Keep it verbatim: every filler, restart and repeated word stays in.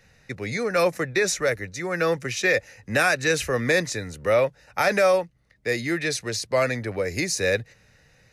people. You were known for diss records. You were known for shit, not just for mentions, bro. I know that you're just responding to what he said.